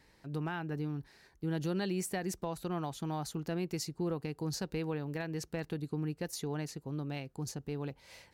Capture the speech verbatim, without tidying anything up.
Domanda di, un, di una giornalista, ha risposto: no no, sono assolutamente sicuro che è consapevole, è un grande esperto di comunicazione, secondo me è consapevole